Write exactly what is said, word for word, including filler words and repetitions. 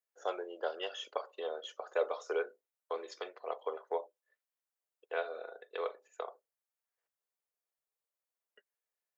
fin d'année dernière, je suis parti à je suis parti à Barcelone, en Espagne pour la première fois. Et heu et ouais, c'est ça.